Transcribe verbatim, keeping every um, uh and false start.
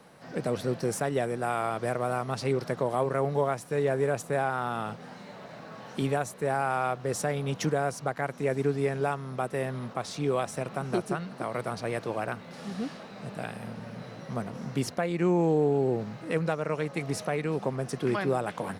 Eta uste dute zaila dela behar bada hamasei urteko gaur egungo gaztei adieraztea idaztea bezain itxuraz bakartia dirudien lan baten pasioa zertan datzan, eta horretan saiatu gara. Eta, bueno, bizpairu, ehun eta berrogeitik bizpairu konbentzitu ditu dalakoan.